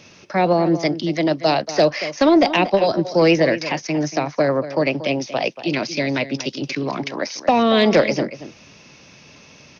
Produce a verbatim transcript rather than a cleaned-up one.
problems and even a bug. So some of the Apple employees that are testing the software reporting things like, you know, Siri might be taking too long to respond or isn't